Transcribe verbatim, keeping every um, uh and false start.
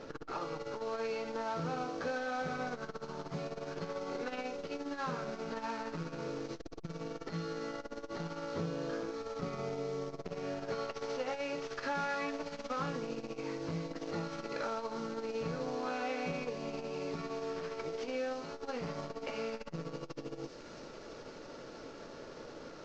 I'm a boy and I'm a girl, making our night. I say it's kind of funny, 'cause that's the only way to deal with it.